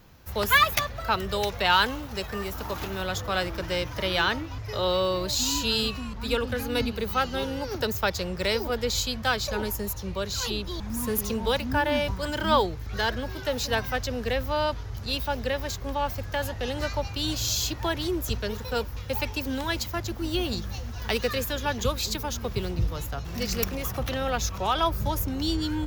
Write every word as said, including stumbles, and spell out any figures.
fost cam două pe an, de când este copilul meu la școală, adică de trei ani. Uh, și eu lucrez în mediul privat, noi nu putem să facem grevă, deși, da, și la noi sunt schimbări și sunt schimbări care în rău, dar nu putem și dacă facem grevă, ei fac grevă și cumva afectează pe lângă copii și părinții, pentru că efectiv nu ai ce face cu ei. Adică trebuie să te duci la job și ce faci copilul în timpul ăsta. Deci de când este copilul meu la școală au fost minim